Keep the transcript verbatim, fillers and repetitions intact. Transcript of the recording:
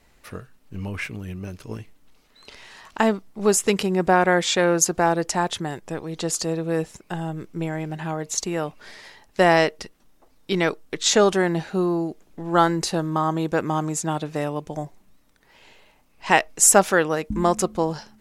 for emotionally and mentally. I was thinking about our shows about attachment that we just did with um, Miriam and Howard Steele, that, you know, children who run to mommy but mommy's not available ha- suffer like multiple